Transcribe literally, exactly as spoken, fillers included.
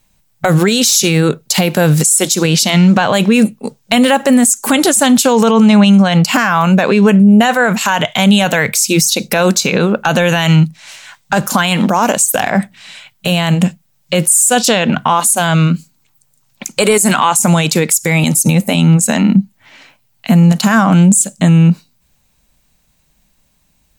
a reshoot type of situation, but like we ended up in this quintessential little New England town that we would never have had any other excuse to go to other than a client brought us there. And it's such an awesome, it is an awesome way to experience new things and, and the towns. And